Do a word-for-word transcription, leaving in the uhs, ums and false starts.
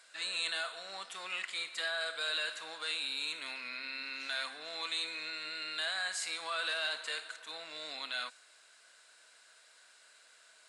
الذين أوتوا الكتاب لتبيننه للناس ولا تكتمونه